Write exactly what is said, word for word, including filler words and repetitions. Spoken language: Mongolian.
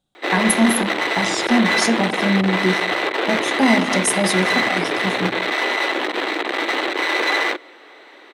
Ганцхан боллогын ашиг орлогын нэмийг худалдан арилжааг сайжруулахад айлтгуулна.